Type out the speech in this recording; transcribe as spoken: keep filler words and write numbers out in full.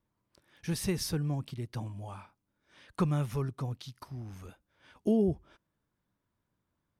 Je sais seulement qu'il est en moi, comme un volcan qui couve. Oh,